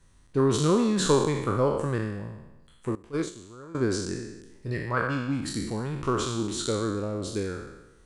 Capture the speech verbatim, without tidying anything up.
There was no use hoping for help from anyone, for the place was rarely visited, and it might be weeks before any person would discover that I was there.